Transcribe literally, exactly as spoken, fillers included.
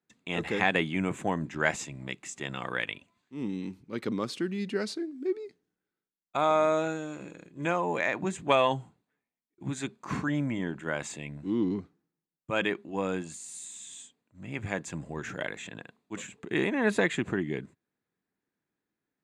and okay. had a uniform dressing mixed in already. Hmm, like a mustardy dressing, maybe? Uh, no, it was, well, it was a creamier dressing. Ooh. But it was, may have had some horseradish in it, which was, and it's actually pretty good.